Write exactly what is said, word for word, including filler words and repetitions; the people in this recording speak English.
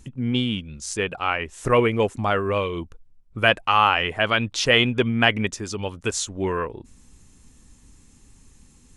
"It means," said I, throwing off my robe, "that I have unchained the magnetism of this world."